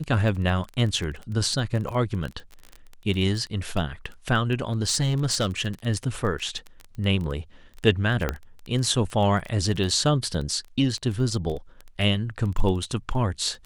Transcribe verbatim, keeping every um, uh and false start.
I have now answered the second argument. It is, in fact, founded on the same assumption as the first, namely, that matter, insofar as it is substance, is divisible and composed of parts,